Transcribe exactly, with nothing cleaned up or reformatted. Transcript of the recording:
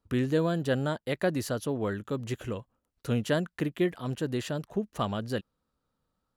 कपील देवान जेन्ना एका दिसाचो वर्ल्ड कप जिखलो, थंयच्यान क्रिकेट आमच्या देशांत खूब फामाद जाली.